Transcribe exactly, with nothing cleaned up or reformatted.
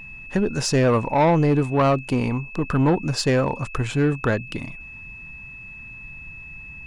prohibit the sale of all native wild game, but promote the sale of preserve bred game.